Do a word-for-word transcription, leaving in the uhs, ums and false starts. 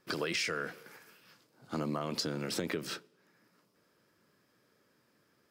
glacier on a mountain, or think of